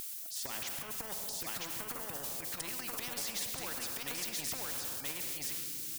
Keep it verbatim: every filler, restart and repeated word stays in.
slash purple slash purple daily fantasy sports made easy. Made easy.